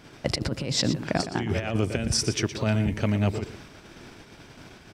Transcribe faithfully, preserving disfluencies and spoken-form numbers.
a duplication. Do you have events that you're planning and coming up with?